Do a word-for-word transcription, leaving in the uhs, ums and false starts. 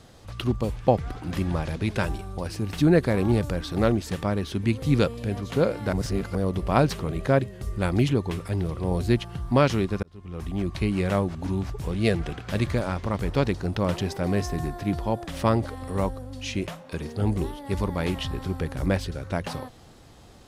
trupă pop din Marea Britanie. O aserțiune care mie personal mi se pare subiectivă, pentru că, dacă se iau după alți cronicari, la mijlocul anilor nouăzeci, majoritatea trupelor din U K erau groove-oriented, adică aproape toate cântau acest amestec de trip-hop, funk, rock și rhythm and blues. E vorba aici de trupe ca Massive Attack sau